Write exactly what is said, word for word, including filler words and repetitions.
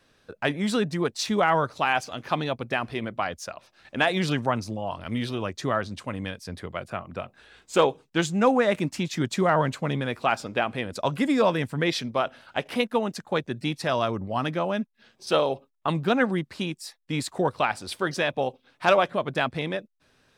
I usually do a two hour class on coming up with down payment by itself. And that usually runs long. I'm usually like two hours and twenty minutes into it by the time I'm done. So there's no way I can teach you a two hour and twenty minute class on down payments. I'll give you all the information, but I can't go into quite the detail I would want to go in. So I'm going to repeat these core classes. For example, how do I come up with down payment?